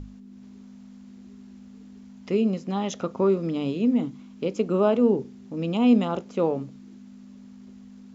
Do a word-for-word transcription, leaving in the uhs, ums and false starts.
ты не знаешь какое у меня имя я тебе говорю у меня имя артем